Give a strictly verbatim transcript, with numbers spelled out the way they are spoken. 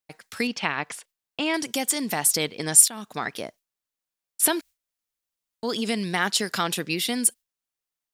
pre-tax and gets invested in the stock market. Some will even match your contributions